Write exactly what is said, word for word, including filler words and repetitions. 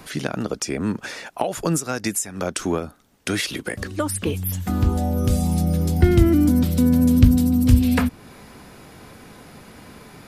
viele andere Themen auf unserer Dezembertour durch Lübeck. Los geht's!